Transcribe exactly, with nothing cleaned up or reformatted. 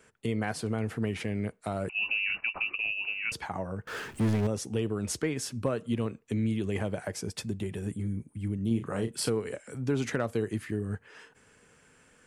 a massive amount of information, uh, power, using less labor and space, but you don't immediately have access to the data that you, you would need, right? So there's a trade-off there if you're